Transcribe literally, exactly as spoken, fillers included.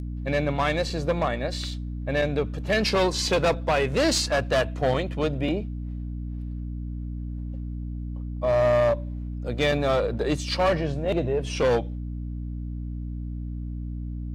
and then the minus is the minus, and then the potential set up by this at that point would be, uh, again, uh, its charge is negative, so